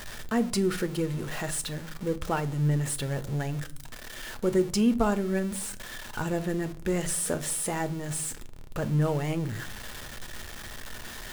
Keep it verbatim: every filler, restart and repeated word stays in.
"I do forgive you, Hester," replied the minister at length, with a deep utterance out of an abyss of sadness, but no anger.